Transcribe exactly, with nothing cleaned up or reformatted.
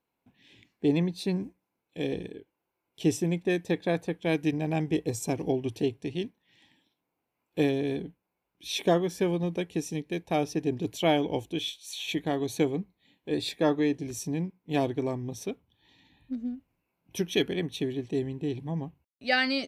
Benim için e, kesinlikle tekrar tekrar dinlenen bir eser oldu Take the Hill. E, Chicago seven'ı da kesinlikle tavsiye ederim. The Trial of the Chicago Seven. E, Chicago Yedilisinin yargılanması. Hı hı. Türkçe böyle mi çevrildi emin değilim ama. Yani